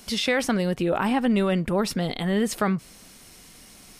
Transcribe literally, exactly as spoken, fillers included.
to share something with you. I have a new endorsement, and it is from